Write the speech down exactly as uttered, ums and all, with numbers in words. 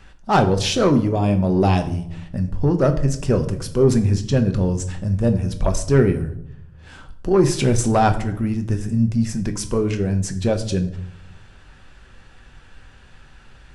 I will show you I am a laddie," and pulled up his kilt, exposing his genitals and then his posterior. Boisterous laughter greeted this indecent exposure and suggestion.